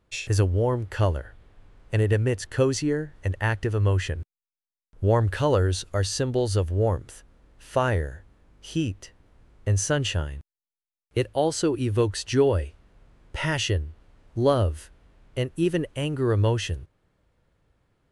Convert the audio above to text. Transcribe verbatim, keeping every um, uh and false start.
is a warm color, and it emits cozier and active emotion. Warm colors are symbols of warmth, fire, heat, and sunshine. It also evokes joy, passion, love, and even anger emotion.